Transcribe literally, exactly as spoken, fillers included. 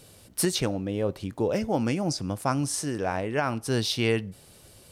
之前我们也有提过，哎，我们用什么方式来让这些